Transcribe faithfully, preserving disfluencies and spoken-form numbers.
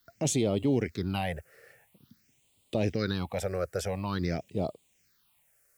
asia on juurikin näin. Tai toinen, joka sanoo, että se on noin ja, ja